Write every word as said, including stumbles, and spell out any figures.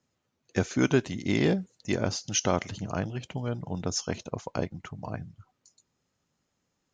Er führte die Ehe, die ersten staatlichen Einrichtungen und das Recht auf Eigentum ein.